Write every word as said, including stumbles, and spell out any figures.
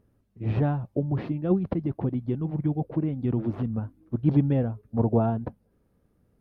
J Umushinga w'Itegeko rigena uburyo bwo kurengera ubuzima bw'ibimera mu Rwanda